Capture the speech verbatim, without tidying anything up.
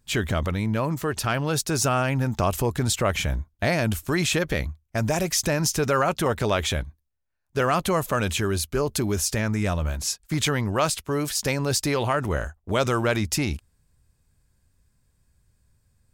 Company, known for timeless design and thoughtful construction, and free shipping, and that extends to their outdoor collection. Their outdoor furniture is built to withstand the elements, featuring rust-proof stainless steel hardware, weather-ready teak.